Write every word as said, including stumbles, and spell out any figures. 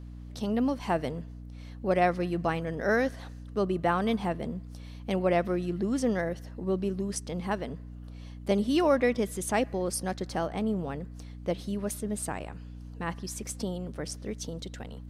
Kingdom of heaven. Whatever you bind on earth will be bound in heaven, and whatever you loose on earth will be loosed in heaven." Then he ordered his disciples not to tell anyone that he was the Messiah. Matthew sixteen, verse thirteen to twenty.